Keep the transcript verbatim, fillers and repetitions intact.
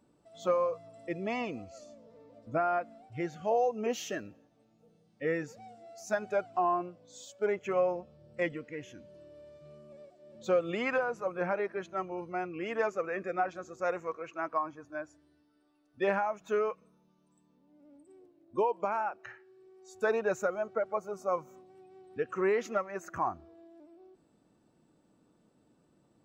So it means that his whole mission is centered on spiritual education. So leaders of the Hare Krishna movement, leaders of the International Society for Krishna Consciousness, they have to go back, study the seven purposes of the creation of ISKCON.